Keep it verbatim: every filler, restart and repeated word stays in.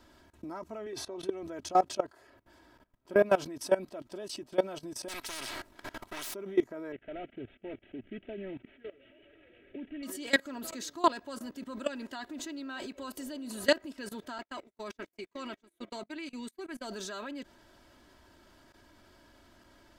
napravi, s obzirom da je Čačak trenažni centar, treći trenažni centar u Srbiji kada je karate sport u pitanju. Učenici ekonomske škole, poznati po brojnim takmičenjima i postizanju izuzetnih rezultata u košarci, konačno su dobili i uslove za održavanje